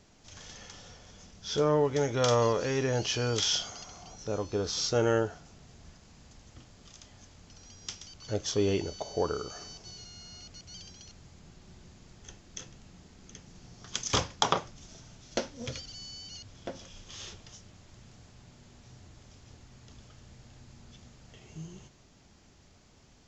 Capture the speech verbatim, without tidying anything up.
So we're going to go eight inches. That'll get us center. Actually eight and a quarter.